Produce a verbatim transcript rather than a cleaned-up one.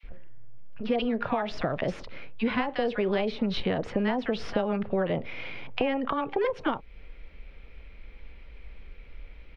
getting your car serviced. You have those relationships, and those are so important. And, um, and that's not